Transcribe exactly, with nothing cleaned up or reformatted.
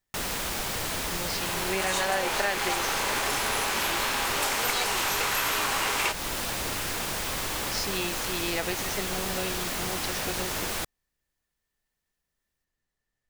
Como si no hubiera nada detrás de eso. Sí, sí, a veces el mundo y muchas cosas